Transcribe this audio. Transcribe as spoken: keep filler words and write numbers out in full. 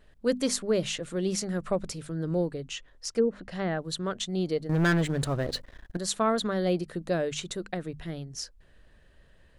With this wish of releasing her property from the mortgage, skillful care was much needed in the management of it, and as far as my lady could go, she took every pains.